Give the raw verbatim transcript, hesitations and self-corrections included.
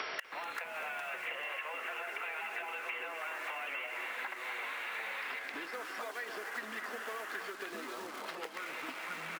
Les enfoirés, ils ont pris le micro pendant que je tenais.